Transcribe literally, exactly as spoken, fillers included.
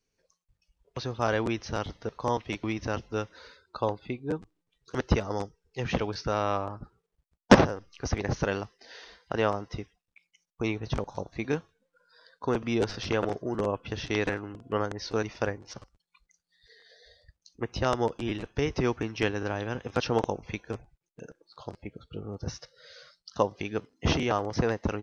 possiamo fare wizard config wizard config, mettiamo e uscirà questa questa finestrella. Andiamo avanti, quindi facciamo config, come BIOS scegliamo uno a piacere, non, non ha nessuna differenza. Mettiamo il Pete OpenGL driver e facciamo config eh, config, scusate, config e scegliamo se metterlo